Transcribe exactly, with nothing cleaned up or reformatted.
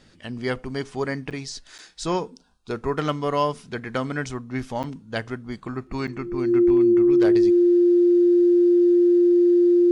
and we have to make four entries. So the total number of the determinants would be formed, that would be equal to two into two into two into two, that is equal